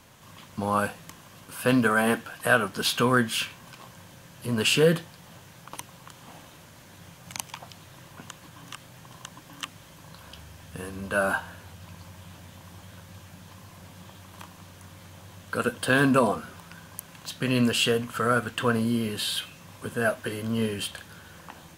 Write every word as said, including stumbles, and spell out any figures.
my Fender amp out of the storage in the shed. And uh, got it turned on. It's been in the shed for over twenty years without being used.